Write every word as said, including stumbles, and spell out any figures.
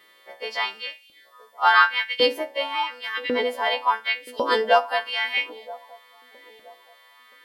करते जाएंगे। और आप यहाँ पे देख सकते हैं, यहाँ पे मैंने सारे कॉन्टैक्ट्स को अनब्लॉक कर दिया है।